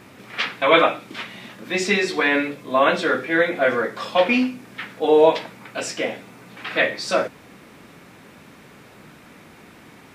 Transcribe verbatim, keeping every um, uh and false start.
However, this is when lines are appearing over a copy or a scan. Okay, so